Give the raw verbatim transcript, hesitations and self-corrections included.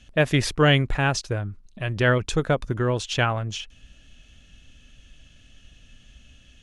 Effie sprang past them, and Darrow took up the girl's challenge.